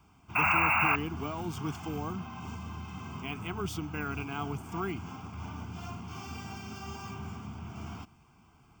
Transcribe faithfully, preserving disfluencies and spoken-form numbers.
The fourth period, Wells with four, and Emerson Barrett now with three.